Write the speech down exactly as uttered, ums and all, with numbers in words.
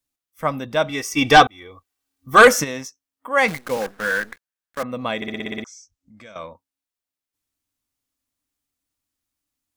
from the W C W versus Greg Goldberg from the Mighty Ducks. Go.